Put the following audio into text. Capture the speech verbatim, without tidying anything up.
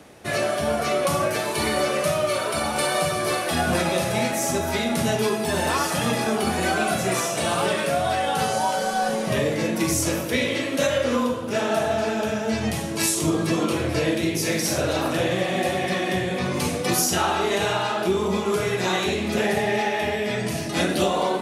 Pregătiți să fim de luptă, scrutul credinței sale. Pregătiți să fim de luptă, scrutul credinței sale. Cu sabia Duhului înainte,